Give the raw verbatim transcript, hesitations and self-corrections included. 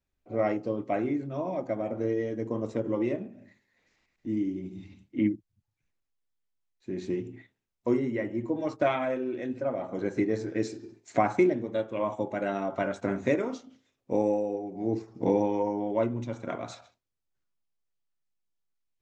por ahí todo el país, ¿no? Acabar de, de conocerlo bien. Y, y sí, sí. Oye, ¿y allí cómo está el, el trabajo? Es decir, ¿es, es fácil encontrar trabajo para, para extranjeros o, uf, o hay muchas trabas?